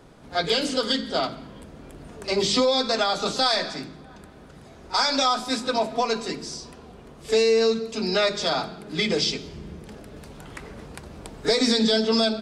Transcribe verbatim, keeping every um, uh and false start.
against the victor ensured that our society and our system of politics failed to nurture leadership. Ladies and gentlemen,